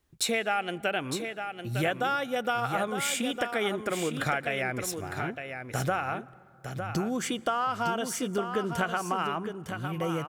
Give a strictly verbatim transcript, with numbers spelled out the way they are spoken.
छेदानन्तरं यदा यदा अहं शीतकयन्त्रम् उद्घाटयामि स्म तदा तदा दूषिताहारस्य दुर्गन्धः मां पीडयति।